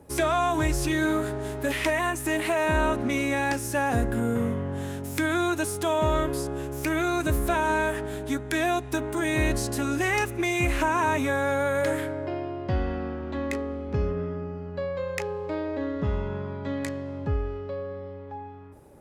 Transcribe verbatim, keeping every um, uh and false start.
It's always you, the hands that held me as I grew. Through the storms, through the fire, you built the bridge to lift me higher.